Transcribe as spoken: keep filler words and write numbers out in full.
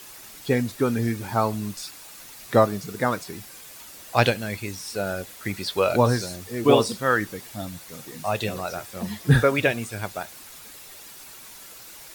James Gunn, who helmed Guardians of the Galaxy. I don't know his uh, previous work. Well, his, so. it Will's was a very big fan of Guardians. I didn't like that film, but we don't need to have that